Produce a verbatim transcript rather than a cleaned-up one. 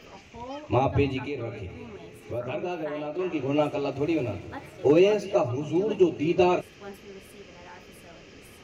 माफी जी के रखे वधारदा के बना तो उनकी गुनाह कल्ला थोड़ी बना ओएस का हुजूर जो दीदार